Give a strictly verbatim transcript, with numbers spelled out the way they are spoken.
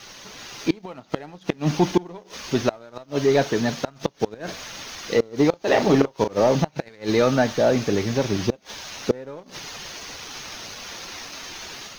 Y bueno, esperemos que en un futuro, pues la verdad no llegue a tener tanto poder. Eh, digo, estaría muy loco, ¿verdad? Una rebelión acá de inteligencia artificial. Pero